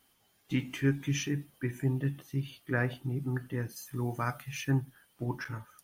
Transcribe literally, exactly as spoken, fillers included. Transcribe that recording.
Die türkische befindet sich gleich neben der slowakischen Botschaft.